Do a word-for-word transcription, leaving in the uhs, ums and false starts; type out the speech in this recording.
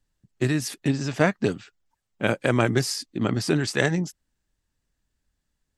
It is it is effective. Uh, am I mis am I misunderstanding